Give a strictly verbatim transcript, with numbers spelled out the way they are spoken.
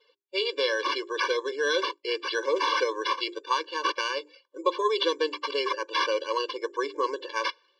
Hey there, Super Sober Heroes. It's your host, Sober Steve, the podcast guy. And before we jump into today's episode, I want to take a brief moment to ask